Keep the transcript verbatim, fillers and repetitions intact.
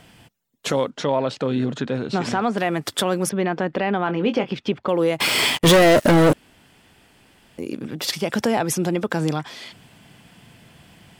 Čo, čo ale stojí určité... No síly. Samozrejme, človek musí byť na to aj trénovaný. Viete, aký vtip koluje, že... Uh, čakajte, ako to je, aby som to nepokazila.